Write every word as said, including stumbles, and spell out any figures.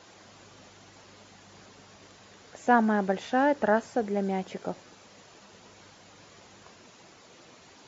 самая большая трасса для мячиков